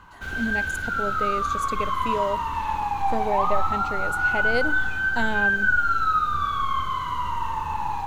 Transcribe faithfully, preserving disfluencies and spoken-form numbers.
in the next couple of days just to get a feel for where their country is headed. Um,